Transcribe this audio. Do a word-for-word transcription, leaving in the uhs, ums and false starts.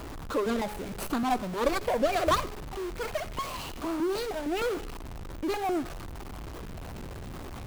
木ガラスや貴様らとなるやつ覚えはない。ごめんごめん。でも